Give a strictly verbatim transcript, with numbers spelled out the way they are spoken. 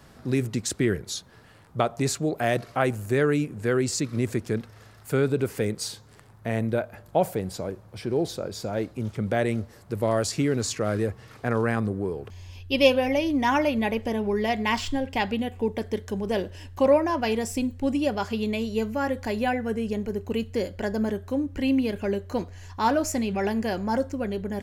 lived experience. But this will add a very, very significant further defence and uh, offence, I should also say, in combating the virus here in Australia and around the world. இதேவேளை நாளை நடைபெறவுள்ள national cabinet கூட்டத்திற்கு முதல் corona வைரஸின் புதிய வகையினை எவ்வாறு கையாள்வது என்பது குறித்து பிரதமருக்கும் பிரீமியர்களுக்கும் ஆலோசனை வழங்க மருத்துவ நிபுணர்